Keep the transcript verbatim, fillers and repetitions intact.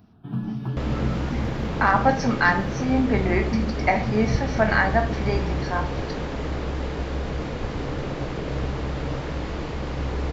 Aber zum Anziehen benötigt er Hilfe von einer Pflegekraft.